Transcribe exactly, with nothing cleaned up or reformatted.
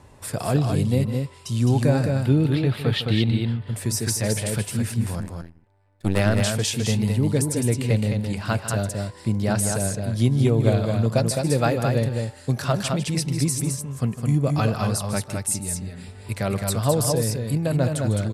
Für all jene, die Yoga wirklich verstehen und für sich selbst vertiefen wollen. Du lernst verschiedene Yoga-Stile kennen, wie Hatha, Vinyasa, Yin-Yoga und noch ganz viele weitere und kannst mit diesem Wissen von überall aus praktizieren. Egal ob zu Hause, in der Natur